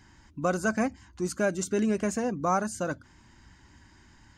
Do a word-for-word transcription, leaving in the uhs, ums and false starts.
बरज़क है, तो इसका जो स्पेलिंग है कैसे है, बारसरक।